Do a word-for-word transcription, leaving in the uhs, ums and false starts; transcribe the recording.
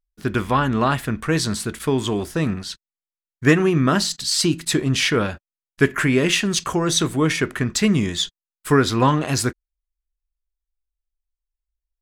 the divine life and presence that fills all things, then we must seek to ensure that creation's chorus of worship continues for as long as the